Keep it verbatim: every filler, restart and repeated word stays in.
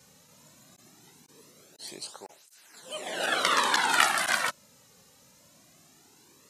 She's cool.